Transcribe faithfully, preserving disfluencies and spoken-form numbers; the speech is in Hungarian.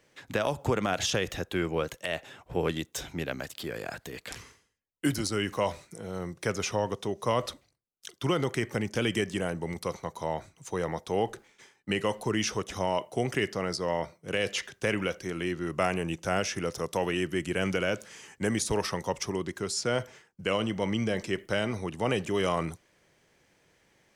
De akkor már sejthető volt-e, hogy itt mire megy ki a játék? Üdvözöljük a kedves hallgatókat! Tulajdonképpen itt elég egy irányba mutatnak a folyamatok, még akkor is, hogyha konkrétan ez a Recsk területén lévő bányanyitás, illetve a tavalyi évvégi rendelet nem is szorosan kapcsolódik össze, de annyiban mindenképpen, hogy van egy olyan